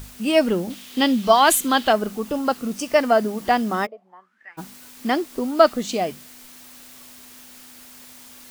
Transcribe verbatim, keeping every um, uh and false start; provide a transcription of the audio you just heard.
ದೇವ್ರು ನನ್ ಬಾಸ್ ಮತ್ ಅವ್ರ ಕುಟುಂಬಕ್ಕೆ ರುಚಿಕರವಾದ ಊಟನ್ ಮಾಡಿದ ನಂತರ ನಂಗೆ ತುಂಬಾ ಖುಷಿ ಆಯ್ತು.